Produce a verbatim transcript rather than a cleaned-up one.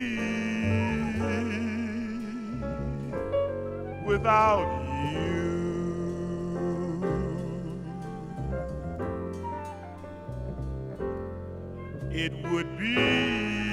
without you. It would be